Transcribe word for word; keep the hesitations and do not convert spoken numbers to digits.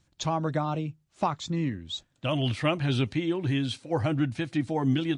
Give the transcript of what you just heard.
Tom Rigotti, Fox News. Donald Trump has appealed his four hundred fifty-four million